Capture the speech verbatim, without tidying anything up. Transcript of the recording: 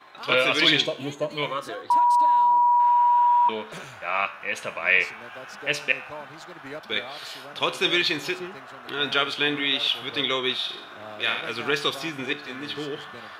Trotzdem äh, würde ich stoppen, wir stoppen. Nur, warte. So, ja, er ist dabei. Er ist back. Trotzdem würde ich ihn sitten. Äh, Jarvis Landry, ich würde den, glaube ich, ja, also Rest of Season sehe ich den nicht hoch.